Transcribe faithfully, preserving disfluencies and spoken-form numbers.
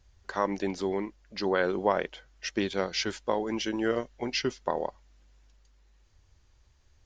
bekamen den Sohn Joel White, später Schiffbauingenieur und Schiffbauer.